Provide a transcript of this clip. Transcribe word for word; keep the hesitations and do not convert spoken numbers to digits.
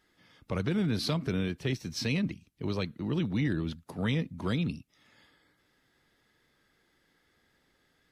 But I bit into something and it tasted sandy. It was like really weird. It was gra- grainy.